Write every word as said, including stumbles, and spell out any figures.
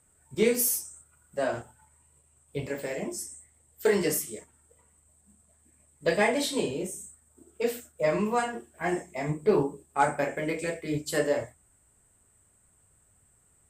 gives the interference fringes here. The condition is if M one and M two are perpendicular to each other,